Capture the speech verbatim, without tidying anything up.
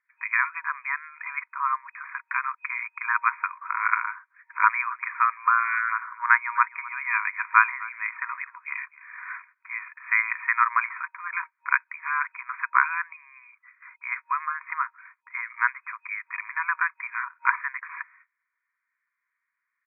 Creo que también he visto a muchos cercanos que, que le ha pasado, a amigos que son más, un año más que yo, ya, ya salen y me dicen lo mismo, que, que se, se normalizó esto de las prácticas que no se pagan y, y después más encima eh, me han dicho que terminan la práctica, hacen examen.